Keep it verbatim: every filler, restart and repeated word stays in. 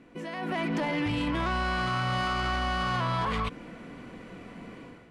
Perfecto el vino.